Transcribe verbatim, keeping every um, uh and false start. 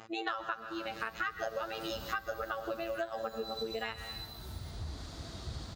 นี่น้องฟังพี่ไหมคะถ้าเกิดว่าไม่มีถ้าเกิดว่าน้องคุยไม่รู้เรื่องเอาคนอื่นมาคุยก็ได้